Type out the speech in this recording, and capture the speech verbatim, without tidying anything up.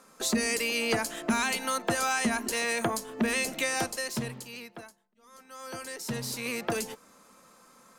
Sería, ay, no te vayas lejos, ven, quédate cerquita, yo no lo necesito y